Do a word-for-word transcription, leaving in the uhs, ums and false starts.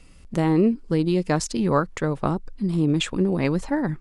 Then Lady Augusta York drove up, and Hamish went away with her.